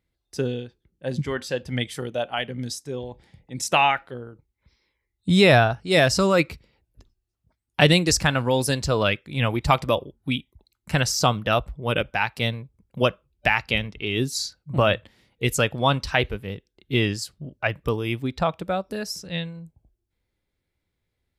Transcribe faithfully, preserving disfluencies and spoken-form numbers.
to, as George said, to make sure that item is still in stock or. Yeah. Yeah. So like, I think this kind of rolls into like, you know, we talked about, we kind of summed up what a backend, what backend is, mm-hmm. but it's like one type of it is, I believe we talked about this in